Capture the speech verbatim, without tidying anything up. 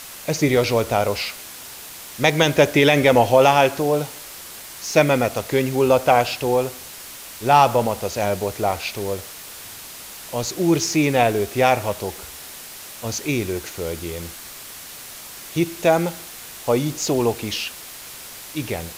Ezt írja a zsoltáros. Megmentettél engem a haláltól, szememet a könyhullatástól, lábamat az elbotlástól. Az Úr színe előtt járhatok az élők földjén. Hittem, ha így szólok is, igen,